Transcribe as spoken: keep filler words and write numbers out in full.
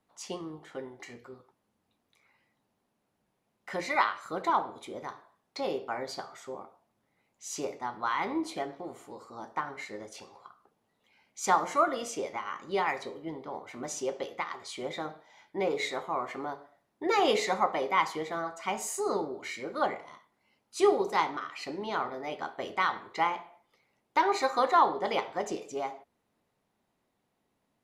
青春之歌》。可是啊，何兆武觉得这本小说写的完全不符合当时的情况。小说里写的啊，一二九运动，什么写北大的学生，那时候什么，那时候北大学生才四五十个人，就在马神庙的那个北大五斋。当时何兆武的两个姐姐